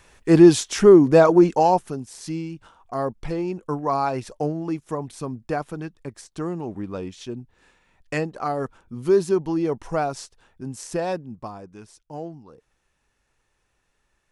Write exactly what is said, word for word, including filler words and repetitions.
It is true that we often see our pain arise only from some definite external relation, and are visibly oppressed and saddened by this only.